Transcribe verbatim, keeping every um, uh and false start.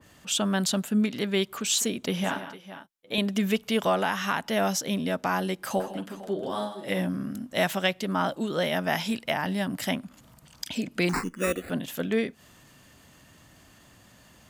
Så man som familie vil ikke kunne se det her. En af de vigtige roller, jeg har, det er også egentlig at bare lægge kortene på bordet. Øhm, jeg får rigtig meget ud af at være helt ærlig omkring helt basic, hvad er det for et forløb.